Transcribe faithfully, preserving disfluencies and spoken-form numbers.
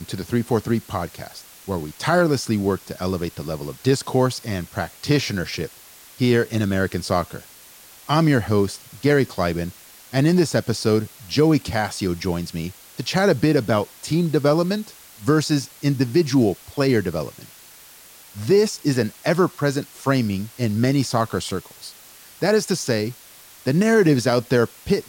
to the three forty-three podcast, where we tirelessly work to elevate the level of discourse and practitionership here in American soccer. I'm your host, Gary Kleiben, and in this episode, Joey Cassio joins me to chat a bit about team development versus individual player development. This is an ever-present framing in many soccer circles. That is to say, the narratives out there pit